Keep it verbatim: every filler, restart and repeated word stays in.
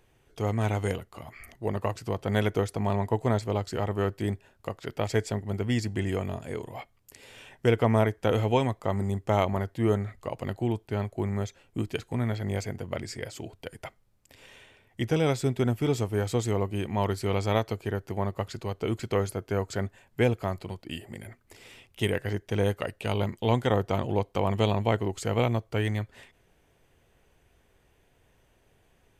Tuo määrä velkaa. Vuonna kaksituhattaneljätoista maailman kokonaisvelaksi arvioitiin kaksisataaseitsemänkymmentäviisi biljoonaa euroa. Velka määrittää yhä voimakkaammin niin pääoman ja työn, kaupan ja kuluttajan kuin myös yhteiskunnan ja sen jäsenten välisiä suhteita. Italialla syntyinen filosofi ja sosiologi Maurizio Lazzarato kirjoitti vuonna kaksituhattayksitoista teoksen Velkaantunut ihminen. Kirja käsittelee kaikkialle lonkeroitaan ulottavan velan vaikutuksia velanottajiin ja